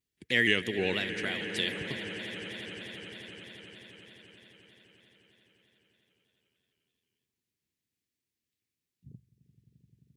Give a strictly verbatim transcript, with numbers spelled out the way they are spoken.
area of the world I haven't traveled to.